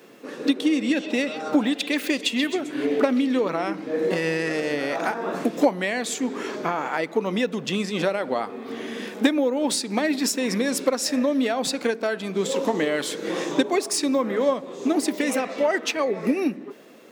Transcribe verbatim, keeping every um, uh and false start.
de que iria ter política efetiva para melhorar é, a, o comércio, a, a economia do jeans em Jaraguá. Demorou-se mais de seis meses para se nomear o secretário de Indústria e Comércio. Depois que se nomeou, não se fez aporte algum